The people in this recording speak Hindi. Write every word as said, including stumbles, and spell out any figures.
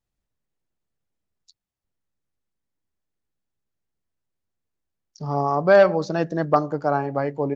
हाँ अबे उसने इतने बंक कराए भाई कॉलेज